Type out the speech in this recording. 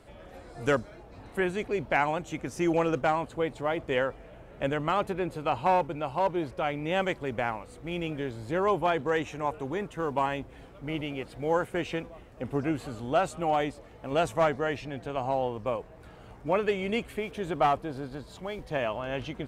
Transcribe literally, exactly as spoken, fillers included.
They're physically balanced. You can see one of the balance weights right there. And they're mounted into the hub, and the hub is dynamically balanced, meaning there's zero vibration off the wind turbine, meaning it's more efficient and produces less noise and less vibration into the hull of the boat. One of the unique features about this is its swing tail, and as you can